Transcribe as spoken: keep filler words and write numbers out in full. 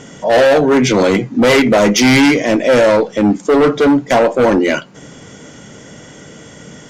all originally made by G and L in Fullerton, California.